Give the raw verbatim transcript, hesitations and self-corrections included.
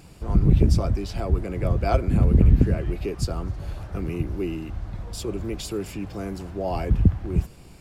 On wickets like this, how we're going to go about it and how we're going to create wickets, um, and we, we sort of mix through a few plans of wide with